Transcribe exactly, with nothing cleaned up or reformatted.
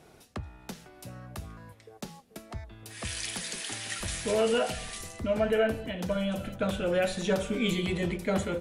Bu arada normal ben yani banyo yaptıktan sonra veya sıcak suyu iyice yedirdikten sonra